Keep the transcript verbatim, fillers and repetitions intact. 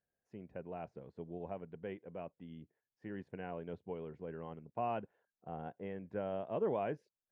seen Ted Lasso. So we'll have a debate about the series finale, no spoilers, later on in the pod. Uh, and uh, otherwise,